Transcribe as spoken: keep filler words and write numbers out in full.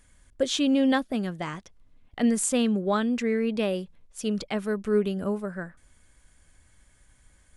But she knew nothing of that, and the same one dreary day seemed ever brooding over her.